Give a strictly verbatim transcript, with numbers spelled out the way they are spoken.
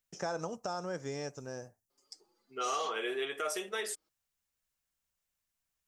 esse cara não tá no evento, né? Não, ele, ele tá sempre na